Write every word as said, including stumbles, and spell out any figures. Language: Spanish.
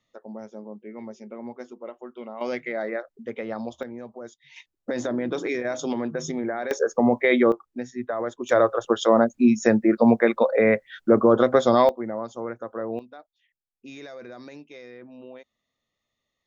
esta conversación contigo. Me siento como que súper afortunado de que, haya, de que hayamos tenido pues pensamientos e ideas sumamente similares. Es como que yo necesitaba escuchar a otras personas y sentir como que el, eh, lo que otras personas opinaban sobre esta pregunta. Y la verdad me quedé muy